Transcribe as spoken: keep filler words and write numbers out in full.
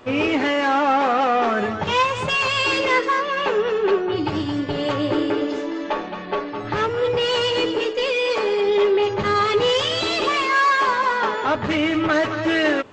है और कैसे न हम मिलेंगे, हमने भी दिल में ठानी है और अभी मत